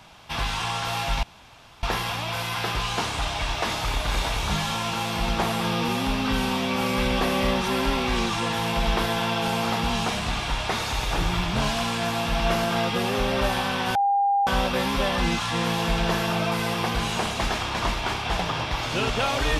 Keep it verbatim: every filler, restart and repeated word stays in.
The dark